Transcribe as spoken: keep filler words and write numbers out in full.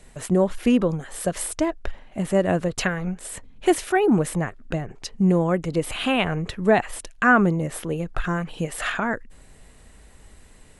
was nor feebleness of step as at other times. His frame was not bent, nor did his hand rest ominously upon his heart.